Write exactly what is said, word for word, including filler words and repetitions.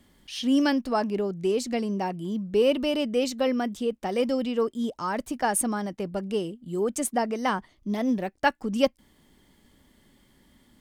ಶ್ರೀಮಂತ್ವಾಗಿರೋ ದೇಶ್ಗಳಿಂದಾಗಿ ಬೇರ್ಬೇರೆ ದೇಶಗಳ್ ಮಧ್ಯೆ ತಲೆದೋರಿರೋ ಈ ಆರ್ಥಿಕ ಅಸಮಾನತೆ ಬಗ್ಗೆ ಯೋಚಿಸ್ದಾಗೆಲ್ಲ ನನ್ ರಕ್ತ ಕುದಿಯತ್ತೆ.